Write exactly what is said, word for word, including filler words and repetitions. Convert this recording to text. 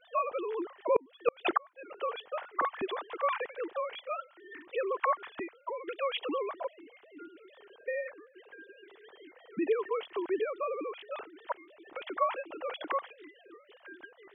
Video poistuu videon palvelusta. Päästä kahdentatoista kaksi.